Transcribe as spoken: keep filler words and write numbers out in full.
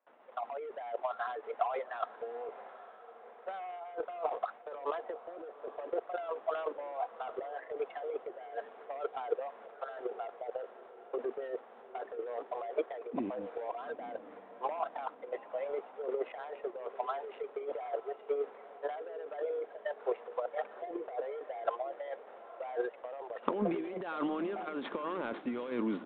های درمان هزینه‌های نقدی و سرامت خود استفاده کنم کنم با مبلغ خیلی کمی که در سال پرداخت میکنن این مبلغ حدود صد هزار تومانی که اگه بخوایم واقعا در ماه تقسیمش کنیم یه چیز جلوی هشت هزار تومن میشه که این ارزشی نداره ولی میتونه پشتیبانی خوبی برای درمان ورزشکاران باشه. اون بیمه درمانی ورزشکاران هستی آقای روز